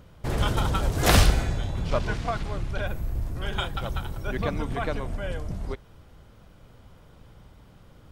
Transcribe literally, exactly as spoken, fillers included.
What the fuck was that? Really? That you can move, you can move. Fail.